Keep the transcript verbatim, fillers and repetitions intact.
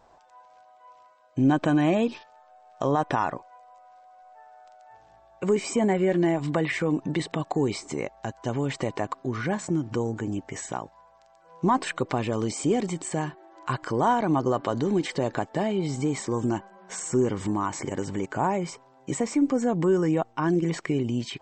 Натанаэль Латару. Вы все, наверное, в большом беспокойстве от того, что я так ужасно долго не писал. Матушка, пожалуй, сердится, а Клара могла подумать, что я катаюсь здесь, словно сыр в масле, развлекаюсь, и совсем позабыл ее ангельское личико,